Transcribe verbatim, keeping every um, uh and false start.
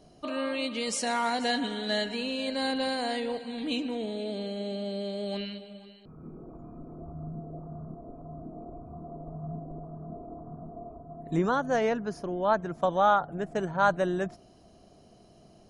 الرجس على الذين لا يؤمنون لماذا يلبس رواد الفضاء مثل هذا اللبس؟